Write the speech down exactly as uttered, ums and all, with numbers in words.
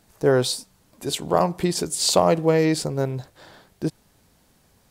there's this round piece that's sideways, and then this